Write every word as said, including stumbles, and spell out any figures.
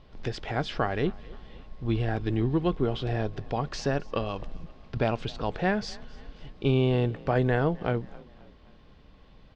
this past Friday. We had the new rulebook. We also had the box set of the Battle for Skull Pass, and by now I